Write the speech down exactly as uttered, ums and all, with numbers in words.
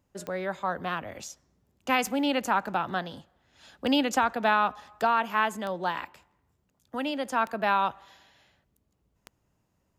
is where your heart matters. Guys, we need to talk about money. We need to talk about God has no lack. We need to talk about